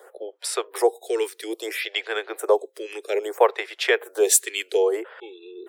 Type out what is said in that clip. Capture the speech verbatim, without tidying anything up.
cu, să joc Call of Duty și din când în când să dau cu pumnul, care nu e foarte eficient, Destiny doi. Mm.